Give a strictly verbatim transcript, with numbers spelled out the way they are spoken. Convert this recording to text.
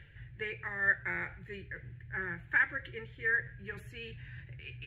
They are, uh, the uh, fabric in here, you'll see,